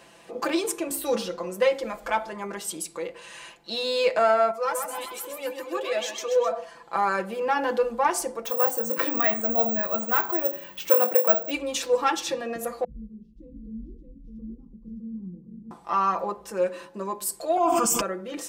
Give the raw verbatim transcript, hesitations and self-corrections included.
українським суржиком з деякими вкрапленням російської. І, е, власне, існує теорія, що е, війна на Донбасі почалася, зокрема, із замовною ознакою, що, наприклад, північ Луганщини не захоплена. А от Новопсков, Старобільськ,